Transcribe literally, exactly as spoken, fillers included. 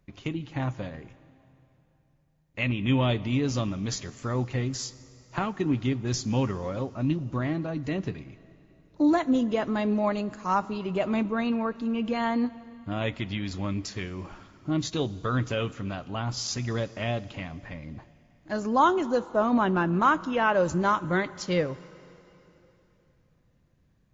The Kitty Cafe. Any new ideas on the Mister Fro case? How can we give this motor oil a new brand identity? Let me get my morning coffee to get my brain working again. I could use one too. I'm still burnt out from that last cigarette ad campaign. As long as the foam on my macchiato's not burnt too.